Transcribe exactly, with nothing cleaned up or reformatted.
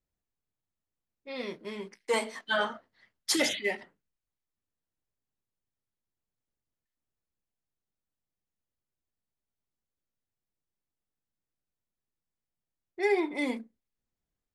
嗯嗯，对，呃，确实。嗯嗯。